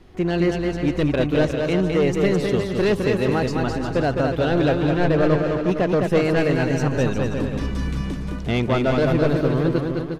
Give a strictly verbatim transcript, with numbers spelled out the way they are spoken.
Finales y temperaturas en descenso, trece de máxima se espera tanto en Ávila como en Arévalo y catorce en Arenas de San Pedro. En cuanto al tráfico en estos momentos...